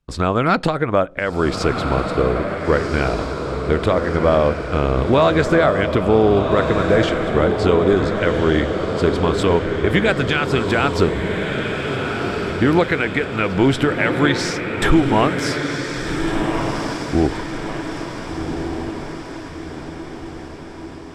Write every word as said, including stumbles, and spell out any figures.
Now, they're not talking about every six months, though, right now. They're talking about, uh, well, I guess they are interval recommendations, right? So it is every six months. So if you got the Johnson and Johnson, you're looking at getting a booster every two months. Ooh.